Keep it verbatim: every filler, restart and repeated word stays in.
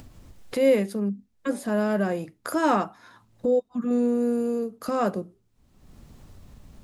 で、その、まず皿洗いか、ホールカード